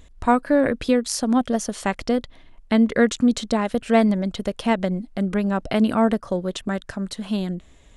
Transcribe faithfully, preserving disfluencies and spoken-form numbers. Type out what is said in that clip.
Parker appeared somewhat less affected and urged me to dive at random into the cabin and bring up any article which might come to hand.